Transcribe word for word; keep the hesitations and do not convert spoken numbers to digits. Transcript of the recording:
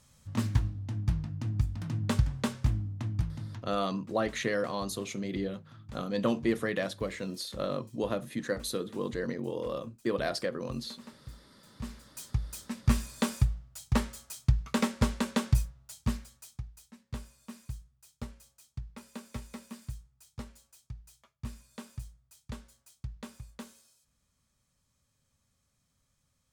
Um, like, share on social media, um, and don't be afraid to ask questions. Uh, we'll have future episodes. Will Jeremy will uh, be able to ask everyone's.